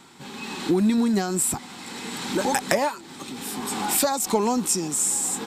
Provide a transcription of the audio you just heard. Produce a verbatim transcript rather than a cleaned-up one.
Onimu nyansa. Eh, First Corinthians